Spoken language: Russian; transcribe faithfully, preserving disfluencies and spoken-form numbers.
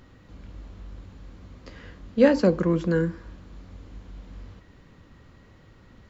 я загрузная